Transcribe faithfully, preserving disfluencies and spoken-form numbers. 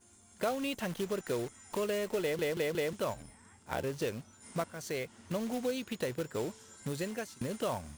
गावनि थांखिफोरखौ गले-गले ले-ले दं आरो जों माखासे नंगुबै फिथाइफोरखौ नुजेनगासिनो दं।